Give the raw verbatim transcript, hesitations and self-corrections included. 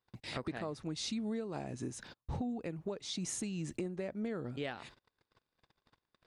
Okay. Because when she realizes who and what she sees in that mirror, yeah,